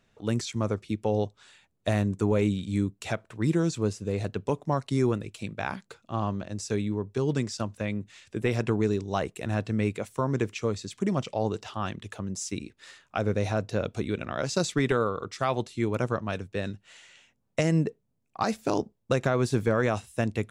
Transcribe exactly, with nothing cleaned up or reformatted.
links from other people. And the way you kept readers was they had to bookmark you when they came back. Um, and so you were building something that they had to really like and had to make affirmative choices pretty much all the time to come and see. Either they had to put you in an R S S reader or travel to you, whatever it might have been. And I felt like I was a very authentic